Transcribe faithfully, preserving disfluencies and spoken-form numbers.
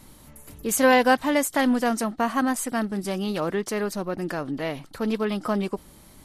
이스라엘과 팔레스타인 무장정파 하마스 간 분쟁이 열흘째로 접어든 가운데 토니 블링컨 미국